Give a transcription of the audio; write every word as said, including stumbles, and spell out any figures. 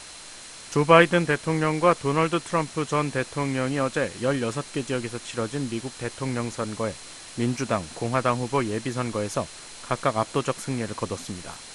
조 바이든 대통령과 도널드 트럼프 전 대통령이 어제 열여섯 개 지역에서 치러진 미국 대통령 선거에 민주당, 공화당 후보 예비선거에서 각각 압도적 승리를 거뒀습니다.